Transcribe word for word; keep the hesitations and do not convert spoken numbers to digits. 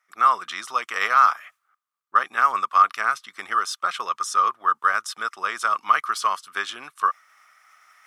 technologies like A I. Right now in the podcast, you can hear a special episode where Brad Smith lays out Microsoft's vision for